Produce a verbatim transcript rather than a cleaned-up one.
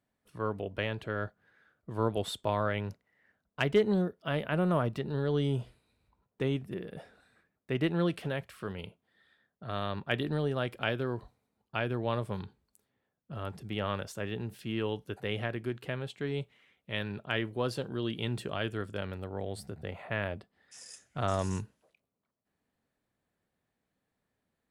verbal banter, verbal sparring. I didn't, I, I don't know, I didn't really, they, they didn't really connect for me. Um, I didn't really like either, either one of them, uh, to be honest. I didn't feel that they had a good chemistry, and I wasn't really into either of them in the roles that they had. Um,